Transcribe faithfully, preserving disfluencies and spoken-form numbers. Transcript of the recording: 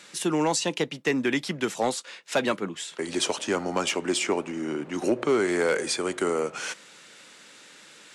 selon l'ancien capitaine de l'équipe de France, Fabien Pelous. Il est sorti un moment sur blessure du, du groupe et, et c'est vrai que